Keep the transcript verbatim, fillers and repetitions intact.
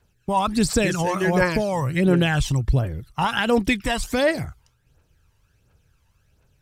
Well, I'm just saying, or, or foreign, international players. I, I don't think that's fair.